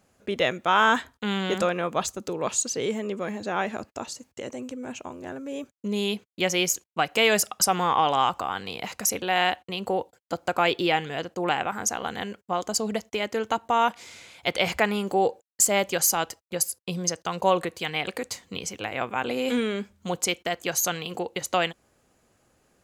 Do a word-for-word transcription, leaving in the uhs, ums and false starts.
pidempää mm. ja toinen on vasta tulossa siihen, niin voihan se aiheuttaa sitten tietenkin myös ongelmia. Niin, ja siis vaikka ei olisi samaa alaakaan, niin ehkä silleen, niin kuin totta kai iän myötä tulee vähän sellainen valtasuhde tietyllä tapaa, että ehkä niin kuin se, että jos, oot, jos ihmiset on kolmekymmentä ja neljäkymmentä, niin sillä ei ole väliä, mm. mutta sitten, että jos, on niin kuin, jos toinen